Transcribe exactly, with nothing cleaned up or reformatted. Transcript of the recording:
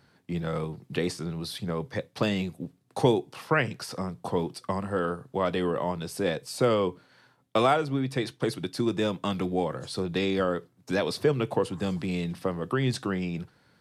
you know, Jason was, you know, pe- playing, quote, pranks, unquote, on her while they were on the set. So a lot of this movie takes place with the two of them underwater. So they are, that was filmed, of course, with them being from a green screen